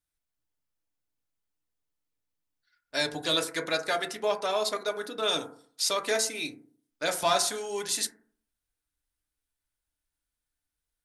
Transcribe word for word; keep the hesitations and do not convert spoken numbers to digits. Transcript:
É porque ela fica praticamente imortal, só que dá muito dano. Só que assim, é fácil de se.